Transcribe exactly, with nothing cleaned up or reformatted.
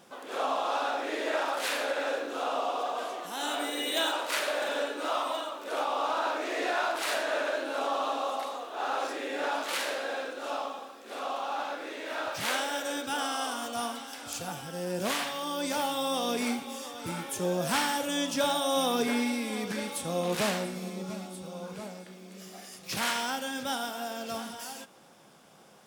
شهر رویایی بی تو هر جایی بی تو بایی کربلا